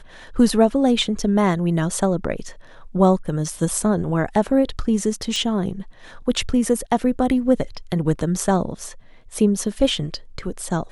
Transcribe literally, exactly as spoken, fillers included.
whose revelation to man we now celebrate. Welcome is the sun wherever it pleases to shine, which pleases everybody with it and with themselves, seems sufficient to itself.